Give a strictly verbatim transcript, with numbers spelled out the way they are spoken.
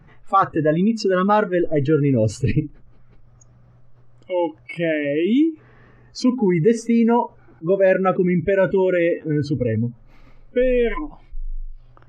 fatte dall'inizio della Marvel ai giorni nostri. Ok. Su cui Destino governa come imperatore eh, supremo. Però